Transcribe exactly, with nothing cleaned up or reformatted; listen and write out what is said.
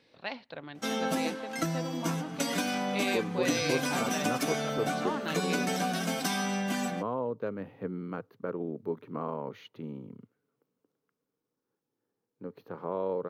Terrestre, ¿me entiendes? Sigue siendo un ser humano que eh, puede aprender de otra persona. Que... ما دم همت بر او بگماشتیم، نکته ها را